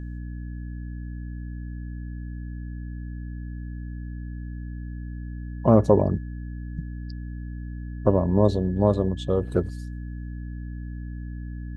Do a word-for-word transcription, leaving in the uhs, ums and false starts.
اه طبعا. طبعا معظم معظم الشباب كده.